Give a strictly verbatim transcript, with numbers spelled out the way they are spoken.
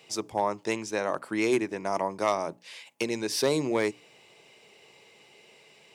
upon things that are created and not on God. And in the same way,